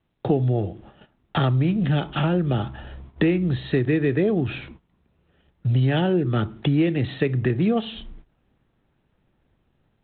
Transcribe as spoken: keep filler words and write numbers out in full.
como a minha alma ten sede de Deus, mi alma tiene sed de Dios.